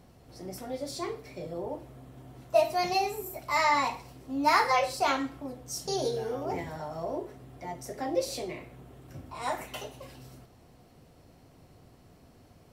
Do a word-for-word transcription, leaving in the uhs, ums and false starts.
So this one is a shampoo. This one is uh, another shampoo too. No, no, that's a conditioner. Okay.